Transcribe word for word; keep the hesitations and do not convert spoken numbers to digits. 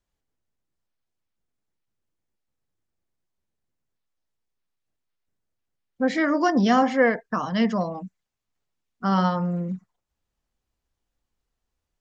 可是如果你要是找那种，嗯，